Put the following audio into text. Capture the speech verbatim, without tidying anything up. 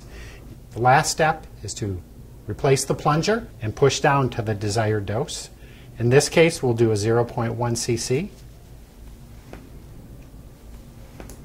The last step is to replace the plunger and push down to the desired dose. In this case, we'll do a zero point one c c.